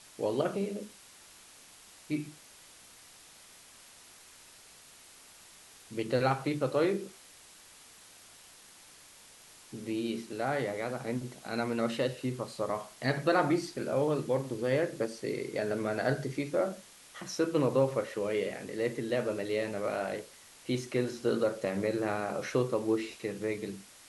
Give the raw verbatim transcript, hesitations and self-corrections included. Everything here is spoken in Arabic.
والله في بتلعب فيفا طيب؟ بيس لا يا جدع انت، انا من عشاق فيفا الصراحه. انا كنت بلعب بيس في الاول برضه زيك، بس يعني لما نقلت فيفا حسيت بنظافه شويه، يعني لقيت اللعبه مليانه بقى في سكيلز تقدر تعملها، شوطه بوش الرجل،